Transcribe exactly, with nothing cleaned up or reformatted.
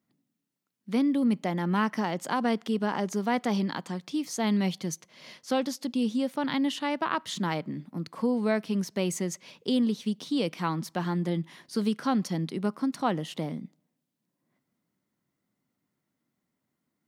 Wenn du mit deiner Marke als Arbeitgeber also weiterhin attraktiv sein möchtest, solltest du dir hiervon eine Scheibe abschneiden und Coworking Spaces ähnlich wie Key Accounts behandeln sowie Content über Kontrolle stellen.